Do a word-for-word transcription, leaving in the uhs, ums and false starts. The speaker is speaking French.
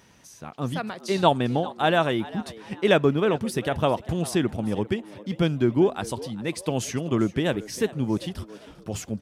Ça invite ça énormément à la réécoute. Et la bonne nouvelle en plus, c'est qu'après avoir poncé le premier E P, Ipendugo a sorti une extension de l'E P avec sept nouveaux titres. Pour ce qu'on